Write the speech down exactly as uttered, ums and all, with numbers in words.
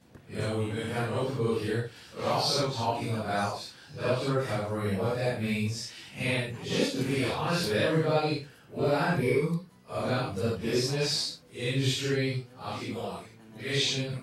You know, we've been kind of wrote the book here, but also talking about Delta recovery and what that means. And just to be honest with everybody, what I knew about the business, industry, I'll keep going, mission,